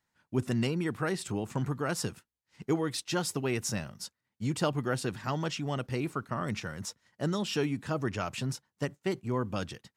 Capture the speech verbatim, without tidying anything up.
with the Name Your Price tool from Progressive. It works just the way it sounds. You tell Progressive how much you want to pay for car insurance, and they'll show you coverage options that fit your budget.